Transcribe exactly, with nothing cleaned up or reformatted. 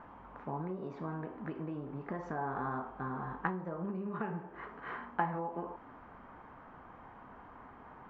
For me, it's one week weekly because uh, uh, I'm the only one. I hope.